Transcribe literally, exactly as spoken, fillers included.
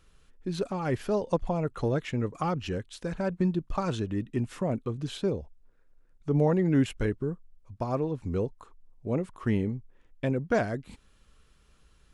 His eye fell upon a collection of objects that had been deposited in front of the sill. The morning newspaper, a bottle of milk, one of cream, and a bag